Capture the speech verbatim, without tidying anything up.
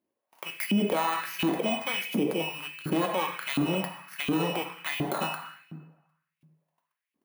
The two dogs are interested in the global coming of Nordic Bangkok.